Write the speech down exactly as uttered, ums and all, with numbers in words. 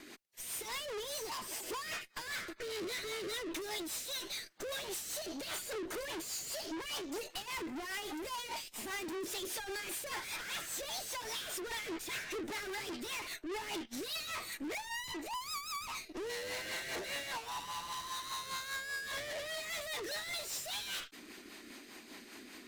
Sign me the fuck up! Good shit! Good shit! That's some good shit right there, right there! If I do say so myself, I say so! That's what I'm talking about right there! Right there! Right there! Good shit!